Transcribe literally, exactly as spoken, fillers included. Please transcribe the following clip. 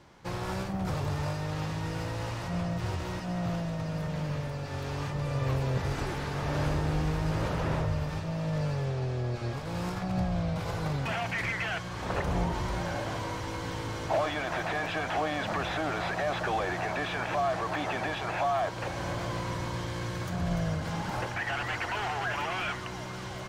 Attention, please. Pursuit is escalated. Condition five. Repeat, condition five. I gotta make a move or we're gonna lose him.